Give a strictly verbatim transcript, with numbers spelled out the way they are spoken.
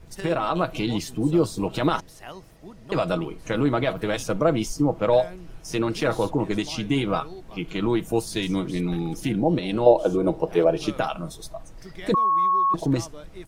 sperava che gli studios lo chiamassero e va da lui. Cioè lui magari poteva essere bravissimo, però se non c'era qualcuno che decideva che, che lui fosse in un, in un film o meno, lui non poteva recitarlo in sostanza. Che come